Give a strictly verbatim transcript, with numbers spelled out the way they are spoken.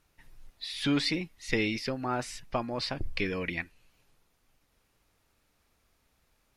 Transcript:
Suzy se hizo más famosa que Dorian.